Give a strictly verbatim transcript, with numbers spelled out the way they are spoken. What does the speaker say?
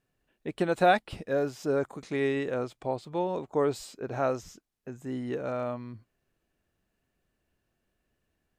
It can attack as uh, quickly as possible. Of course, it has the um,